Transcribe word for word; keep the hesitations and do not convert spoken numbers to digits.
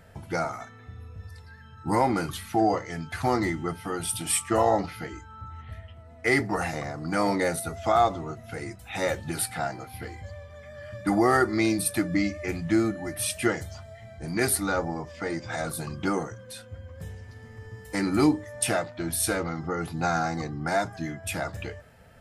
of God. Romans four and twenty refers to strong faith. Abraham, known as the father of faith, had this kind of faith. The word means to be endued with strength, and this level of faith has endurance. In Luke chapter seven, verse nine, and Matthew chapter